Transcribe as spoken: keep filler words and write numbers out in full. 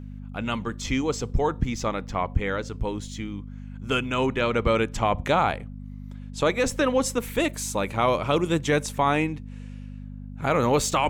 A number two, a support piece on a top pair as opposed to the no doubt about it top guy. So I guess then what's the fix? Like how how do the Jets find, I don't know, a stopper